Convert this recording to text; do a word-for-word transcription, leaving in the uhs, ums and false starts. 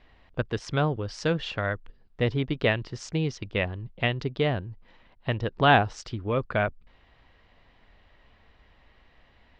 But the smell was so sharp that he began to sneeze again and again, and at last he woke up.